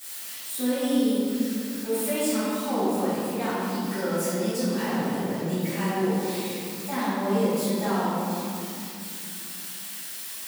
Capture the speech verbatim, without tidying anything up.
所以我非常后悔让一个曾经这么爱我的人离开我，但我也知道